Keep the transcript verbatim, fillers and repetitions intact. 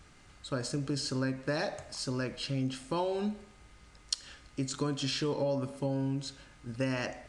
So I simply select that, select change phone. It's going to show all the phones that